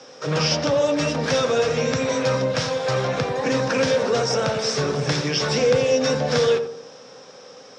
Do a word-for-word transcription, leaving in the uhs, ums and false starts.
Но что не говори, прикрыв глаза, все видишь день и той.